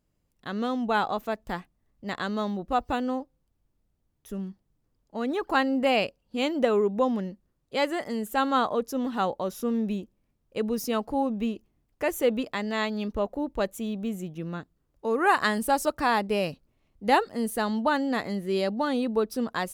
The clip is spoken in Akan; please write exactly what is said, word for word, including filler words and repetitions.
amambu a ɔfata na amambu papa no tum. Onye kwan dɛ hɛn dawurubɔ mu no, yɛdze nsɛm a otum haw ɔsom bi, ebusuakuw bi, kasa bi anaa nyimpakuw pɔtee bi dzi dwuma. Owura Ansa so kaa dɛ, dɛm nsɛm bɔn na ndzeyɛɛ bɔn yi botum